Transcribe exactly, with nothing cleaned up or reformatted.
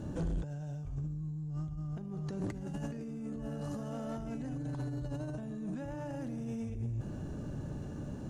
الله الله المتكبر الخالق البارئ.